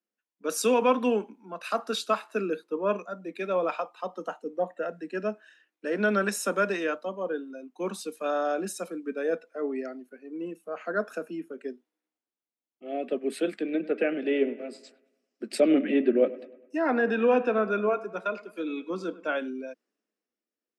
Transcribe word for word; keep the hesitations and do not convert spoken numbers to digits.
بس هو برضه ما اتحطش تحت الاختبار قد كده، ولا حط حط تحت الضغط قد كده، لان انا لسه بادئ يعتبر ال- الكورس، فلسه في البدايات قوي يعني، فاهمني؟ فحاجات خفيفة كده. اه، طب وصلت ان انت تعمل ايه مثلا؟ بتصمم ايه دلوقتي؟ يعني دلوقتي انا دلوقتي دخلت في الجزء بتاع